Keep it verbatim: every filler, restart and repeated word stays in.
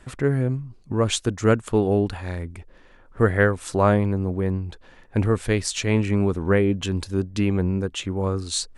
After him rushed the dreadful old hag, her hair flying in the wind, and her face changing with rage into the demon that she was.